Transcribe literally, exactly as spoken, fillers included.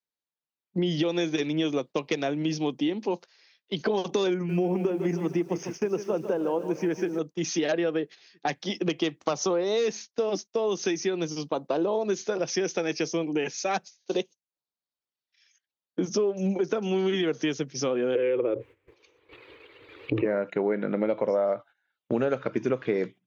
millones de niños la toquen al mismo tiempo. Y como todo el mundo al mismo tiempo se hacen los pantalones y ves el noticiario de aquí, de que pasó esto, todos se hicieron en sus pantalones, todas las ciudades están hechas un desastre. Esto, está muy, muy divertido ese episodio, de verdad. Ya, qué bueno, no me lo acordaba. Uno de los capítulos que